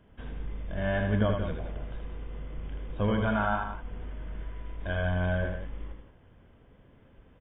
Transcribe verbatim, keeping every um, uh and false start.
and we don't really want that. So we're gonna uh,